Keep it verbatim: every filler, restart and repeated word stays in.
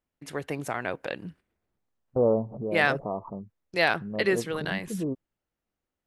where things aren't open. Oh, yeah, Yeah. that's awesome. Yeah. And It that is it, really it used to nice. be